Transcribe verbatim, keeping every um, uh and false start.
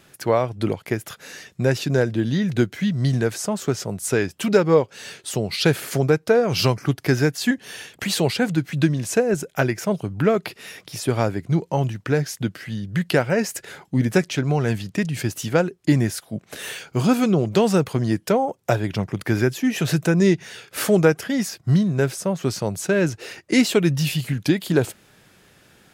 Histoire de l'Orchestre national de Lille depuis mille neuf cent soixante-seize. Tout d'abord, son chef fondateur, Jean-Claude Casatsu, puis son chef depuis deux mille seize, Alexandre Bloch, qui sera avec nous en duplex depuis Bucarest, où il est actuellement l'invité du festival Enescu. Revenons dans un premier temps, avec Jean-Claude Casatsu, sur cette année fondatrice, mille neuf cent soixante-seize, et sur les difficultés qu'il a